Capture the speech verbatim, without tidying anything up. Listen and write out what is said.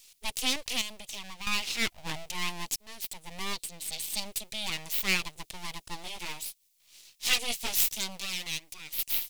The campaign became a very hot one during which most of the militancy seemed to be on the side of the political leaders. Heavy fists came down on desks.